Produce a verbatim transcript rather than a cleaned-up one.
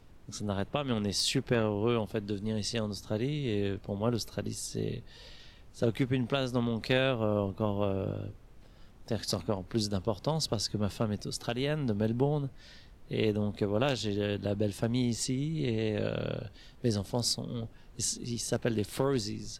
Donc ça n'arrête pas, mais on est super heureux en fait de venir ici en Australie. Et pour moi, l'Australie, c'est, ça occupe une place dans mon cœur euh, encore, euh, peut-être que c'est encore plus d'importance parce que ma femme est australienne de Melbourne. Et donc euh, voilà, j'ai de la belle famille ici et euh, mes enfants sont, ils, ils s'appellent des Frozies.